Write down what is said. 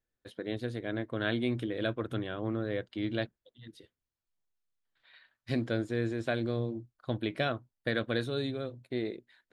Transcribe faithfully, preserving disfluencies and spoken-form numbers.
La experiencia se gana con alguien que le dé la oportunidad a uno de adquirir la experiencia. Entonces es algo complicado, pero por eso digo que